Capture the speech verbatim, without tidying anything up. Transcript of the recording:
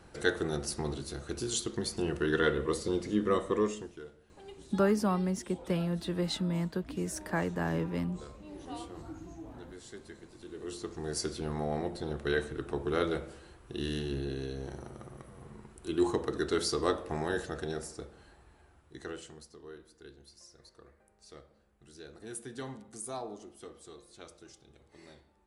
Как вы на это смотрите? Хотите, чтобы мы с ними поиграли? Просто они такие прям хорошенькие. Dois homens que têm o divertimento que skydiving. Напишите, хотите ли вы, чтобы мы с этими маламутами поехали, погуляли. И Илюха, подготовь собак, помой их наконец-то. И, короче, мы с тобой встретимся совсем скоро. Все, друзья, наконец-то идем в зал уже. Все, все, сейчас точно идем.